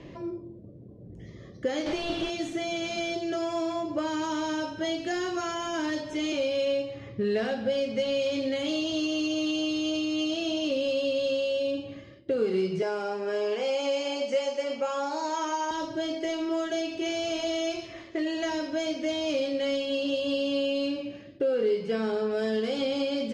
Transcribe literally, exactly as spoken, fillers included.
कदी किसी नो बाप गवाचे लब दे नहीं टुर जावणे जद बाप ते मुड़ के लब दे नहीं टुर जावणे